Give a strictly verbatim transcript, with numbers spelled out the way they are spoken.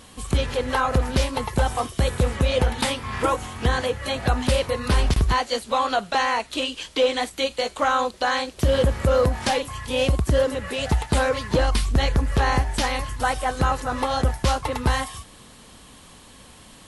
Sticking all them lemons up, I'm faking with a link broke. Now they think I'm heavy, man. I just wanna buy a key, then I stick that crown thing to the food face. Give it to me, bitch. Hurry up, smack them five times like I lost my motherfucking mind.